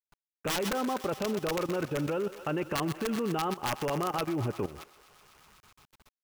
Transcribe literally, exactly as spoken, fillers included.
કાયદામાં પ્રથમ governor general અને કાઉન્સિલનું નામ આપવામાં આવ્યું હતું.